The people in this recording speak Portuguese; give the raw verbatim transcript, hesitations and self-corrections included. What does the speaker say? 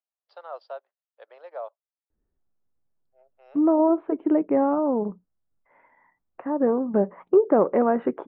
Sensacional, sabe? É bem legal. Uhum. Nossa, que legal! Caramba! Então, eu acho que